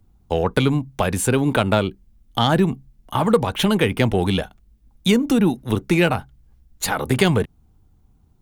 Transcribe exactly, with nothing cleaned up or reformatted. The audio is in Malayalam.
ഹോട്ടലും പരിസരവും കണ്ടാൽ ആരും അവിടെ ഭക്ഷണം കഴിക്കാൻ പോകില്ല. എന്തൊരു വൃത്തികേടാ, ഛർദ്ദിക്കാൻ വരും.